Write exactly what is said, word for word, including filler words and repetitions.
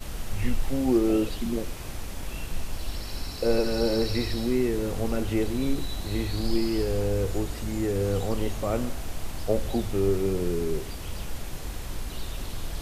Du coup, euh, sinon, euh, j'ai joué euh, en Algérie, j'ai joué euh, aussi euh, en Espagne, en coupe, euh,